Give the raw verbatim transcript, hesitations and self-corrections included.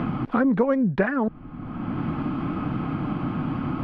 I'm going down.